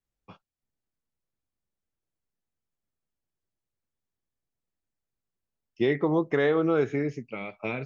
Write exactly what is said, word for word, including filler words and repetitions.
¿Qué? ¿Cómo cree uno decide si trabajar,